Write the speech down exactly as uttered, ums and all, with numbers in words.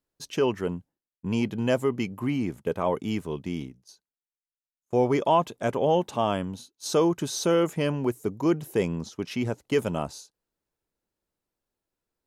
children, need never be grieved at our evil deeds. For we ought at all times so to serve him with the good things which he hath given us,